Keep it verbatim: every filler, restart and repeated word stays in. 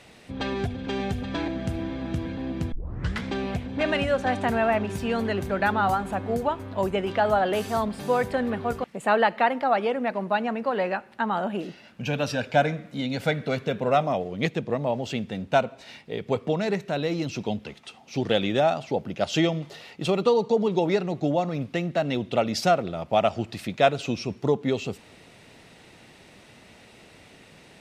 Bienvenidos a esta nueva emisión del programa Avanza Cuba, hoy dedicado a la ley Helms-Burton. Mejor les habla Karen Caballero y me acompaña mi colega Amado Gil. Muchas gracias, Karen. Y en efecto, este programa o en este programa vamos a intentar eh, pues poner esta ley en su contexto, su realidad, su aplicación y sobre todo cómo el gobierno cubano intenta neutralizarla para justificar sus propios